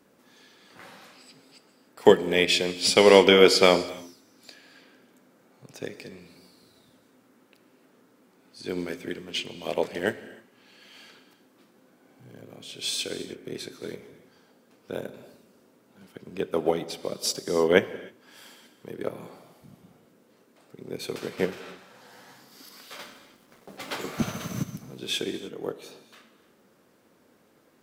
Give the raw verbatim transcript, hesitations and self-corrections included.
coordination. So what I'll do is um, I'll take and zoom my three-dimensional model here. And I'll just show you basically that if I can get the white spots to go away, maybe I'll bring this over here. I'll just show you that it works.